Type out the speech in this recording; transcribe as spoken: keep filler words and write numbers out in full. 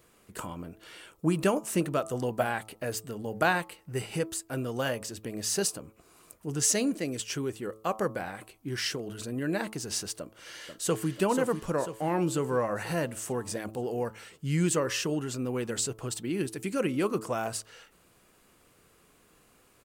common. We don't think about the low back as the low back, the hips, and the legs as being a system. Well, the same thing is true with your upper back, your shoulders, and your neck as a system. So if we don't so ever we, put our so arms over our head, for example, or use our shoulders in the way they're supposed to be used, if you go to yoga class,